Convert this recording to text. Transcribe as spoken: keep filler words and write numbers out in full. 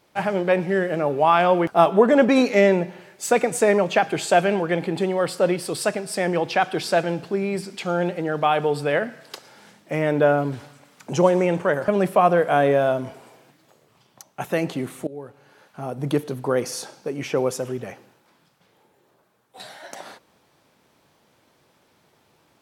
I haven't been here in a while. We, uh, we're going to be in Second Samuel chapter seven. We're going to continue our study. So Second Samuel chapter seven, please turn in your Bibles there and um, join me in prayer. Heavenly Father, I um, I thank you for uh, the gift of grace that you show us every day.